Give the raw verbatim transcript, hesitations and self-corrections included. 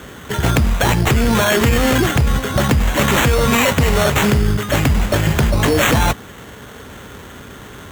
Back to my room, show me a thing or two.